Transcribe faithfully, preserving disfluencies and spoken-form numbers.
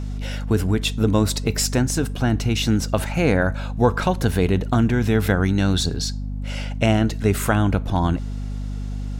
with which the most extensive plantations of hair were cultivated under their very noses, and they frowned upon